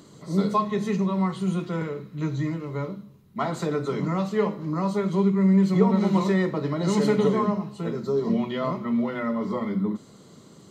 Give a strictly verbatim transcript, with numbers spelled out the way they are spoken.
Unë fatkeqësisht nuk kam arsyet e leximit nuk edhe. Ma e se e lexoj. Në rast jo, në rast se zoti kryeminist nuk e lexoj. Jo, mos e jep atë, më lexoj. Unë jam në muajin e Ramazanit.